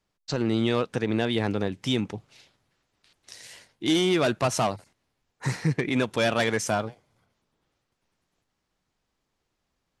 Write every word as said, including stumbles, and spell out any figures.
sea, el niño termina viajando en el tiempo y va al pasado y no puede regresar.